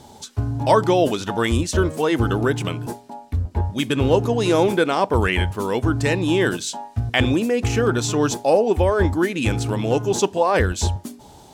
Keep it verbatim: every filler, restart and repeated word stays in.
Our goal was to bring Eastern flavor to Richmond. We've been locally owned and operated for over ten years, and we make sure to source all of our ingredients from local suppliers.